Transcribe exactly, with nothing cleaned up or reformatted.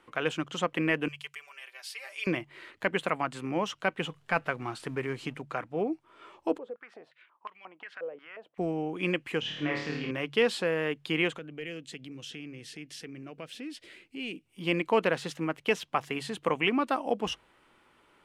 προκαλέσουν εκτός από την έντονη και επίμονη εργασία είναι κάποιος τραυματισμός, κάποιο κάταγμα στην περιοχή του καρπού, όπως επίσης ορμονικές αλλαγές που είναι πιο συχνές στις γυναίκες, ε, κυρίως κατά την περίοδο της εγκυμοσύνης ή της εμεινόπαυσης, ή γενικότερα συστηματικές παθήσεις, προβλήματα όπως